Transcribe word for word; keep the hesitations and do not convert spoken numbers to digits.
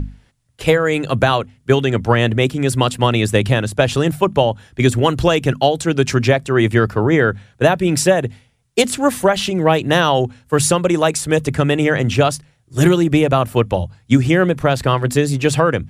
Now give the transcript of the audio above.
caring about building a brand, making as much money as they can, especially in football, because one play can alter the trajectory of your career. But that being said, it's refreshing right now for somebody like Smith to come in here and just literally be about football. You hear him at press conferences. You just heard him.